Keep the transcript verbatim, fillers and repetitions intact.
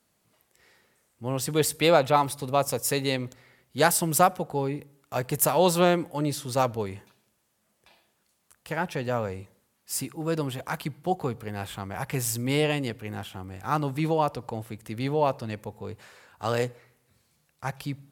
Možno si budeš spievať Žalm stodvadsaťsedem. Ja som za pokoj, ale keď sa ozvem, oni sú za boj. Kráčaj ďalej. Si uvedom, že aký pokoj prinášame, aké zmierenie prinášame. Áno, vyvolá to konflikty, vyvolá to nepokoj, ale aký